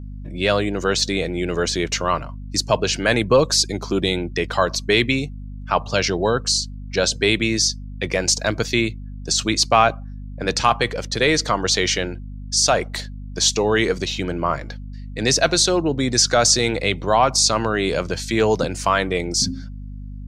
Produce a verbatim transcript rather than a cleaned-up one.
Yale University and University of Toronto. He's published many books, including Descartes' Baby, How Pleasure Works, Just Babies, Against Empathy, The Sweet Spot, and the topic of today's conversation, Psych, the story of the human mind. In this episode, we'll be discussing a broad summary of the field and findings